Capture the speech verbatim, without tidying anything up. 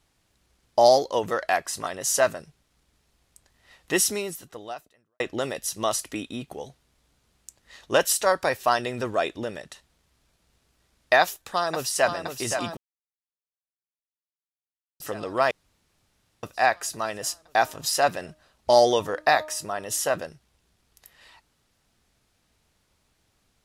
all over x minus seven. This means that the left and right limits must be equal. Let's start by finding the right limit. F prime of seven is equal from the right of x minus f of seven all over x minus seven.